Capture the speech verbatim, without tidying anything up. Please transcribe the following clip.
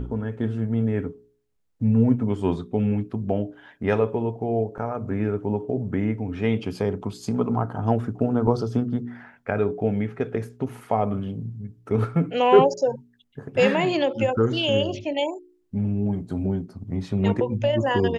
né? Queijo mineiro. Muito gostoso, ficou muito bom. E ela colocou calabresa, colocou bacon. Gente, sério, por cima do macarrão ficou um negócio assim que, cara, eu comi, fiquei até estufado de, de tão- Nossa, eu imagino, de pior tão que cheio. enche, né? Muito, muito. Enche É um muito, é pouco muito pesado. gostoso.